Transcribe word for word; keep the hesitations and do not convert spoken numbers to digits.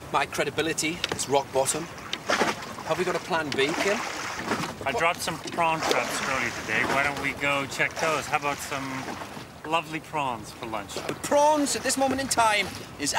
My credibility is rock bottom. Have we got a plan B, Kim? I dropped some prawn traps early today. Why don't we go check those? How about some lovely prawns for lunch? But prawns at this moment in time is